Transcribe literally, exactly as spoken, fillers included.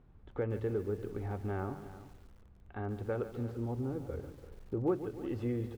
grenadilla wood that we have now and developed into the modern oboe. The wood that is used